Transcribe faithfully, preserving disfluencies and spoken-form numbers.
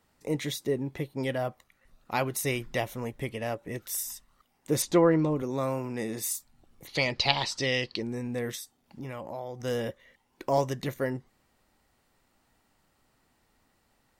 interested in picking it up, I would say definitely pick it up. It's the story mode alone is fantastic, and then there's, you know, all the all the different